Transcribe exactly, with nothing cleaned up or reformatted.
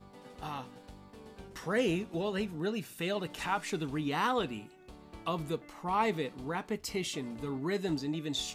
Uh, Prey, well, they really fail to capture the reality of the private repetition, the rhythms, and even